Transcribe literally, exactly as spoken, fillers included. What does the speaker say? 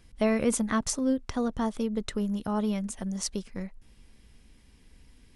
There is an absolute telepathy between the audience and the speaker.